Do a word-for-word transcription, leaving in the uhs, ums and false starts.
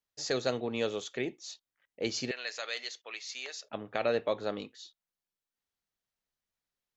seus anguniosos crits, eixiren les abelles policies amb cara de pocs amics.